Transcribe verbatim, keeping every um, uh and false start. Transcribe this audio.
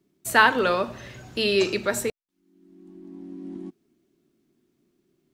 y, y pues sí.